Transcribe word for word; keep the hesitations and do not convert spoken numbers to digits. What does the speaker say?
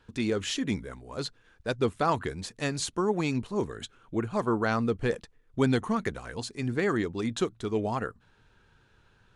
The of shooting them was that the falcons and spur-wing plovers would hover round the pit, when the crocodiles invariably took to the water.